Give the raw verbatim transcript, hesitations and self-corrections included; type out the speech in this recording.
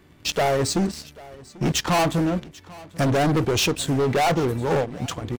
each diocese, each continent, and then the bishops who will gather in Rome in twenty